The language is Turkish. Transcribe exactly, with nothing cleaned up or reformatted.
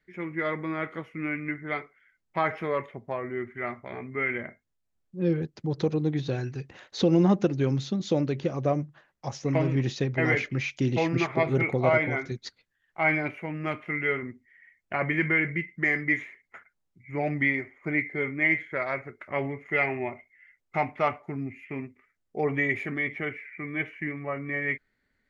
çalışıyor. Arabanın arkasının önünü falan parçalar toparlıyor falan falan böyle. Evet, motorunu güzeldi. Sonunu hatırlıyor musun? Sondaki adam aslında Son, virüse evet, bulaşmış, gelişmiş bir hatır, ırk olarak aynen, ortaya çıkıyor. Aynen sonunu hatırlıyorum. Ya bir de böyle bitmeyen bir zombi, freaker neyse artık avlu falan var. Kamplar kurmuşsun. Orada yaşamaya çalışıyorsun. Ne suyun var, ne